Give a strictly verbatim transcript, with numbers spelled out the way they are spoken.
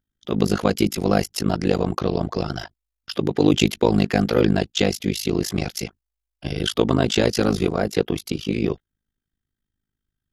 чтобы захватить власть над левым крылом клана, чтобы получить полный контроль над частью силы смерти, и чтобы начать развивать эту стихию.